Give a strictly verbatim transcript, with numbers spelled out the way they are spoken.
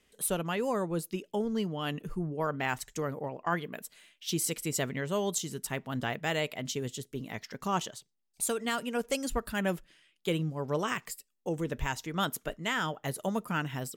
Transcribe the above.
Sotomayor was the only one who wore a mask during oral arguments. She's sixty-seven years old. She's a type one diabetic, and she was just being extra cautious. So now, you know, things were kind of getting more relaxed over the past few months. But now, as Omicron has